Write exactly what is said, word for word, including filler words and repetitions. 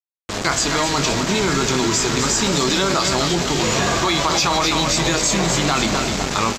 Ragazzi, abbiamo mangiato i primi piacciono questi antipasti, devo dire la verità, siamo molto contenti. Poi facciamo le considerazioni finali. Allora,